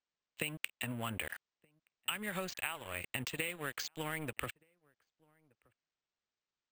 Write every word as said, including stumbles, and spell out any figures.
think, and wonder. I'm your host, Alloy, and today we're exploring the prof-